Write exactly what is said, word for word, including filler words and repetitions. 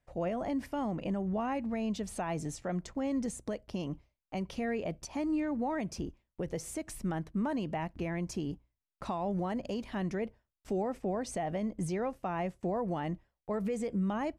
coil and foam in a wide range of sizes from twin to split king, and carry a ten-year warranty with a six-month money-back guarantee. Call one eight hundred, four four seven, zero five four one or visit my